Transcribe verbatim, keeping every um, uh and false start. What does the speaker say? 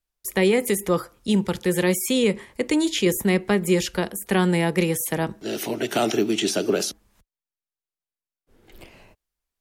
В обстоятельствах импорт из России – это нечестная поддержка страны-агрессора.